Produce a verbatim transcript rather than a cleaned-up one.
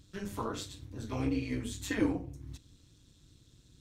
first is going to use two